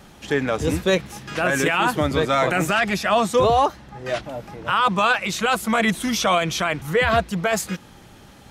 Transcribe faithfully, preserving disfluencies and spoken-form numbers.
stehen lassen. Respekt. Das Ehrlich, ja, muss man so sagen. Das sage ich auch so. Doch? Ja, okay, aber ich lasse mal die Zuschauer entscheiden. Wer hat die besten